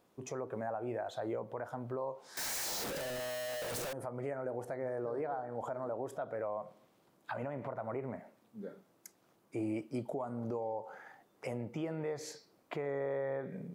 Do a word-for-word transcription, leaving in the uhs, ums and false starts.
Mucho lo que me da la vida. O sea, yo, por ejemplo, eh, esto a mi familia no le gusta que lo diga, a mi mujer no le gusta, pero a mí no me importa morirme. Yeah. Y, y cuando entiendes que